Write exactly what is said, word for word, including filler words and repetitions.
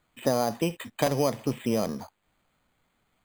zergatik kargu hartu zion.